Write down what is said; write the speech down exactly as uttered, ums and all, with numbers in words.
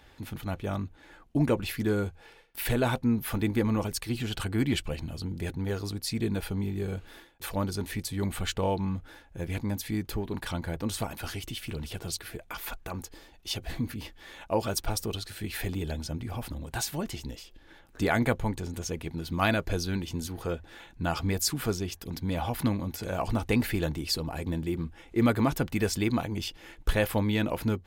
in fünfeinhalb Jahren unglaublich viele Fälle hatten, von denen wir immer nur als griechische Tragödie sprechen. Also wir hatten mehrere Suizide in der Familie, Freunde sind viel zu jung verstorben, wir hatten ganz viel Tod und Krankheit und es war einfach richtig viel und ich hatte das Gefühl, ach verdammt, ich habe irgendwie auch als Pastor das Gefühl, ich verliere langsam die Hoffnung und das wollte ich nicht. Die Ankerpunkte sind das Ergebnis meiner persönlichen Suche nach mehr Zuversicht und mehr Hoffnung und äh, auch nach Denkfehlern, die ich so im eigenen Leben immer gemacht habe, die das Leben eigentlich präformieren auf eine